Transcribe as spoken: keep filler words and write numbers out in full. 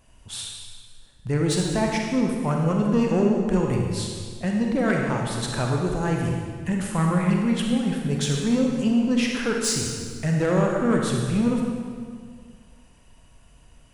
There is a thatched roof on one of the old buildings, and the dairy house is covered with ivy, and Farmer Henry's wife makes a real English curtsy, and there are herds of beautiful